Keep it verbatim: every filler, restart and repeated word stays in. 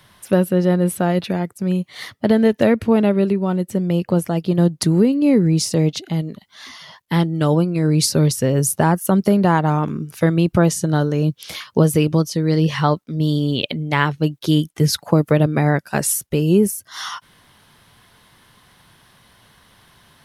This agenda sidetracked me. But then the third point I really wanted to make was like, you know, doing your research and and knowing your resources. That's something that um for me personally was able to really help me navigate this corporate America space.